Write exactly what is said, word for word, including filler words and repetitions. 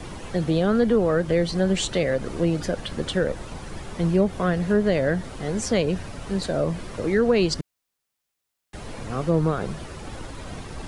And beyond the door, there's another stair that leads up to the turret. And you'll find her there, and safe, and so, go your ways now. And I'll go mine.